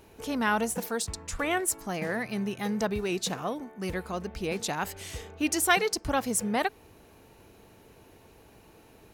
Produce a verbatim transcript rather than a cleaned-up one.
Came out as the first trans player in the N W H L, later called the P H F. He decided to put off his medical